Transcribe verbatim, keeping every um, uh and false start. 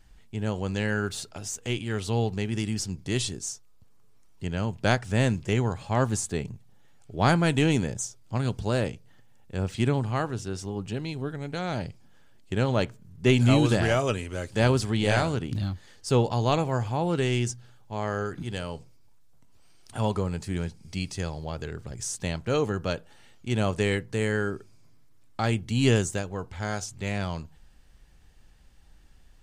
you know, when they're eight years old, maybe they do some dishes. You know, back then they were harvesting. Why am I doing this? I want to go play. If you don't harvest this, little Jimmy, we're going to die. You know, like they knew that. That was that. reality back then. That was reality. Yeah. Yeah. So a lot of our holidays are, you know, I won't go into too much detail on why they're like stamped over, but, you know, they're, they're ideas that were passed down